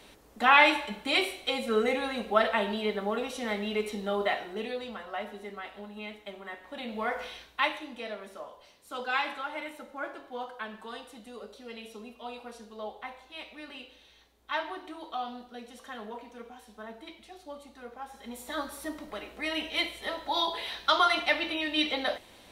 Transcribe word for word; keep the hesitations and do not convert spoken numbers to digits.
Guys, this is literally what I needed, the motivation I needed to know that literally my life is in my own hands, and when I put in work, I can get a result. So guys, go ahead and support the book. I'm going to do a Q and A, so leave all your questions below. I can't really, I would do um like just kind of walk you through the process, but I did just walk you through the process, and it sounds simple, but it really is simple. I'm gonna link everything you need in the